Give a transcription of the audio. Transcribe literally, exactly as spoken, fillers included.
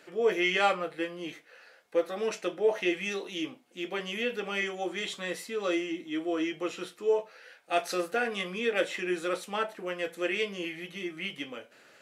Боги явно для них, потому что Бог явил им, ибо неведома его вечная сила и его и божество от создания мира через рассматривание творения и видимое.